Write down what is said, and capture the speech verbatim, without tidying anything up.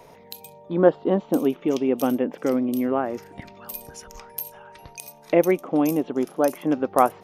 You must instantly feel the abundance growing in your life. And wealth is a part of that. Every coin is a reflection of the prosperity